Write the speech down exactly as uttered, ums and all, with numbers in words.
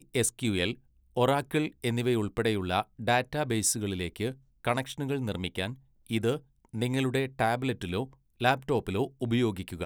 SQL, Oracle എന്നിവയുൾപ്പെടെയുള്ള ഡാറ്റാബേസുകളിലേക്ക് കണക്ഷനുകൾ നിർമ്മിക്കാൻ ഇത് നിങ്ങളുടെ ടാബ്ലെറ്റിലോ ലാപ്ടോപ്പിലോ ഉപയോഗിക്കുക.